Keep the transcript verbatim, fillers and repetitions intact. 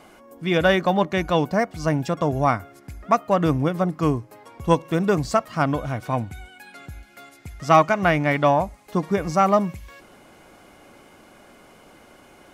Vì ở đây có một cây cầu thép dành cho tàu hỏa bắc qua đường Nguyễn Văn Cừ thuộc tuyến đường sắt Hà Nội - Hải Phòng. Rào cắt này ngày đó thuộc huyện Gia Lâm.